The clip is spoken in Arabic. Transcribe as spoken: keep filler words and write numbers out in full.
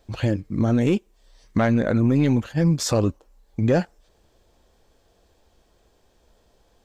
خام. معنى ايه؟ معنى الالومنيوم الخام صلب. ده